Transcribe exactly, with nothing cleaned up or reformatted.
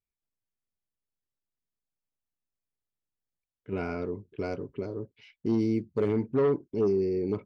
Claro, claro, claro. Y, por ejemplo, eh, nos